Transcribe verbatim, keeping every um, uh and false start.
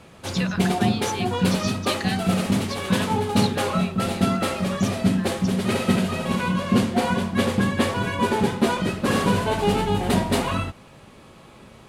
bityo akaba yizeye ko iki kigega kimara kuzura uyu muyoboro umaze kurangira.